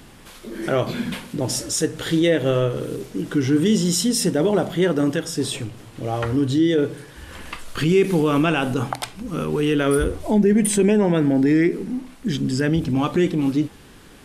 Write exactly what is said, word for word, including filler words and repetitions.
Alors, dans cette prière euh, que je vise ici, c'est d'abord la prière d'intercession. Voilà, on nous dit euh, prier pour un malade. Euh, vous voyez là, euh, en début de semaine, on m'a demandé, j'ai des amis qui m'ont appelé, qui m'ont dit